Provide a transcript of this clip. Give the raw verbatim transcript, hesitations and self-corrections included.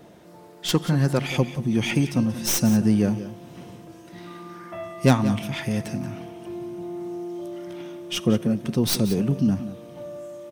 شكرا هذا الحب بيحيطنا في السنة دي، يعمل في حياتنا. أشكرك أنك بتوصل لقلوبنا